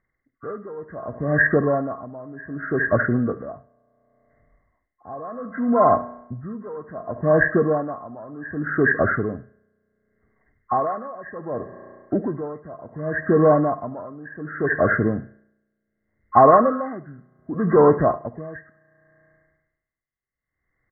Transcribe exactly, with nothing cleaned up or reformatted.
Sai ga wata akwai hasken rana a ma'aunin Celsius ashirin da ɗaya. A ranar Juma'a biyu ga wata akwai hasken rana a ma'aunin Celsius ashirin. A ranar Asabar uku ga wata akwai hasken rana a ma'aunin Celsius ashirin. A ranar Lahadi hudu ga wata akwai hasken